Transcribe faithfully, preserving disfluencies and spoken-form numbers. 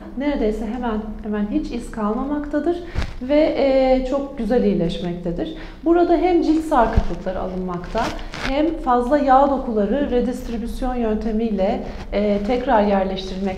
Neredeyse hemen hemen hiç iz kalmamaktadır ve e, çok güzel iyileşmektedir. Burada hem cilt sarkıklıkları alınmakta, hem fazla yağ dokuları redistribüsyon yöntemiyle e, tekrar yerleştirilmektedir.